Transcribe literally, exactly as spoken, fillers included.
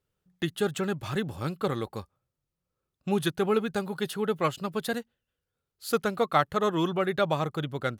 Teacher ଜଣେ ଭାରି ଭୟଙ୍କର ଲୋକ । ମୁଁ ଯେତେବେଳେ ବି ତାଙ୍କୁ କିଛି ଗୋଟେ ପ୍ରଶ୍ନ ପଚାରେ, ସେ ତାଙ୍କ କାଠର ରୁଲ୍ ବାଡ଼ିଟା ବାହାର କରିପକାନ୍ତି ।